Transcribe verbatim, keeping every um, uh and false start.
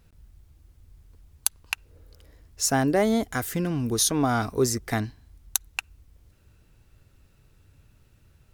Sandan afe no mu bosom a odzi kan.